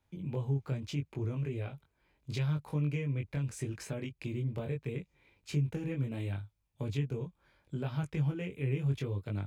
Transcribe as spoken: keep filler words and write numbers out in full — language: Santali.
ᱤᱧ ᱵᱟᱹᱦᱩ ᱠᱟᱧᱪᱤᱯᱩᱨᱚᱢ ᱨᱮᱭᱟᱜ ᱡᱟᱦᱟᱸ ᱠᱷᱚᱱᱜᱮ ᱢᱤᱫᱴᱟᱝ ᱥᱤᱞᱠ ᱥᱟᱹᱲᱤ ᱠᱤᱨᱤᱧ ᱵᱟᱨᱮᱛᱮ ᱪᱤᱱᱛᱟᱹ ᱨᱮ ᱢᱮᱱᱟᱭᱟ ᱚᱡᱮᱫᱚ ᱞᱟᱦᱟ ᱛᱮᱦᱚᱸᱞᱮ ᱮᱲᱮ ᱦᱚᱪᱚ ᱟᱠᱟᱱᱟ ᱾